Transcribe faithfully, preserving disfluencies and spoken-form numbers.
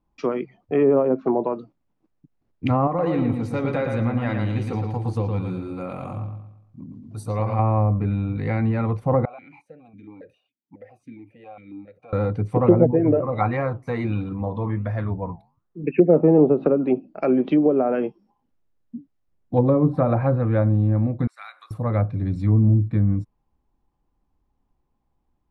شوية. ايه رأيك في الموضوع ده؟ أنا رأيي المسلسلات بتاعت زمان يعني لسه محتفظة بال بصراحة بال يعني أنا بتفرج عليها أحسن من دلوقتي. بحس إن فيها إنك تتفرج عليها بتشوفها فين بقى؟ وتتفرج عليها تلاقي الموضوع بيبقى حلو برضه. بتشوفها فين المسلسلات دي، على اليوتيوب ولا على ايه؟ والله بص على حسب، يعني ممكن ساعات بتفرج على التلفزيون، ممكن